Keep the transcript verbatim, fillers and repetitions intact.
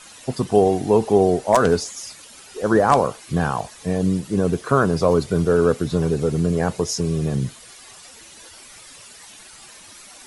multiple local artists every hour now. And, you know, the Current has always been very representative of the Minneapolis scene, and